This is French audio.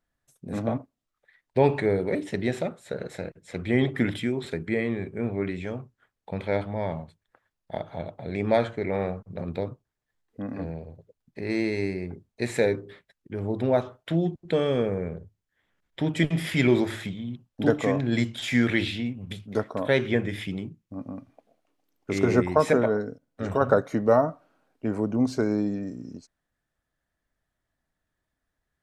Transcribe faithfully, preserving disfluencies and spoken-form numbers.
n'est-ce pas? Mhm. Donc, euh, oui, c'est bien ça. C'est c'est- c'est bien une culture, c'est bien une, une religion, contrairement à, à- à l'image que l'on en donne. Mhm. Euh, et et c'est, le vaudou a tout un, toute une philosophie, toute une D'accord, liturgie bi- d'accord. très bien définie. Mhm. Parce que je Et crois c'est pas. que je crois qu'à Mhm. Cuba, les Vodou, c'est